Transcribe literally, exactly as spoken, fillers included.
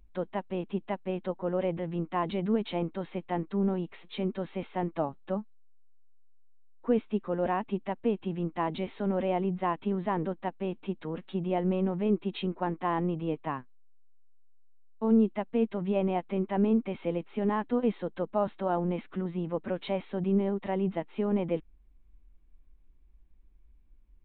tappeti tappeto colored vintage duecentosettantuno per centosessantotto. Questi colorati tappeti vintage sono realizzati usando tappeti turchi di almeno venti cinquanta anni di età. Ogni tappeto viene attentamente selezionato e sottoposto a un esclusivo processo di neutralizzazione del